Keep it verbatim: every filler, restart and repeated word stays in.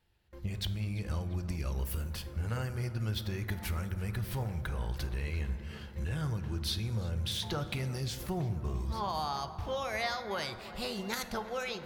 It's me, Elwood the Elephant, and I made the mistake of trying to make a phone call today, and now it would seem I'm stuck in this phone booth. Aw, poor Elwood. Hey, not to worry,